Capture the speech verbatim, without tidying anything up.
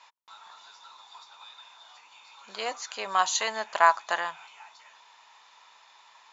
детские машины тракторы